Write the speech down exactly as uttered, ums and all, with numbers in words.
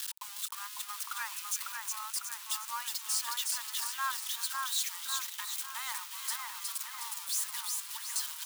Old grandmother Grey is a grave to ride in search of her little lamb that has not strayed, and Mare will tell of the wolves that come in winter.